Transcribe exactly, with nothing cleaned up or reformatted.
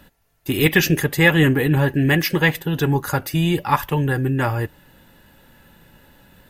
Die ethischen Kriterien beinhalten Menschenrechte, Demokratie, Achtung der Minderheiten.